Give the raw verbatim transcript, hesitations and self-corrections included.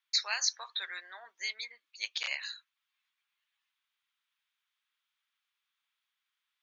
Françoise porte le nom d'Émile Biecker.